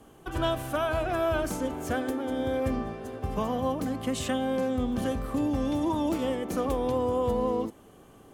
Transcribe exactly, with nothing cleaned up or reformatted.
نفس تن پا نکشم ز کوی تو.